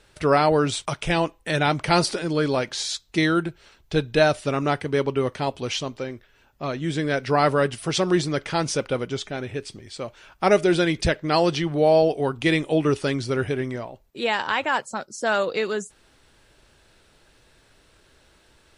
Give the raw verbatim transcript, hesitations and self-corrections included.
after hours account, and I'm constantly like scared to death that I'm not going to be able to accomplish something uh, using that driver. I, for some reason, the concept of it just kind of hits me. So I don't know if there's any technology wall or getting older things that are hitting y'all. Yeah, I got some. So it was